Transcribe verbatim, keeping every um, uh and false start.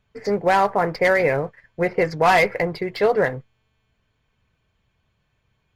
in Guelph, Ontario, with his wife and two children.